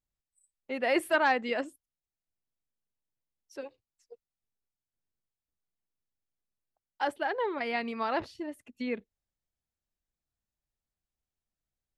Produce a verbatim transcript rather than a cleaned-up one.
ايه ده؟ ايه السرعة دي اصلا؟ شوف، اصل انا ما يعني ما اعرفش ناس كتير.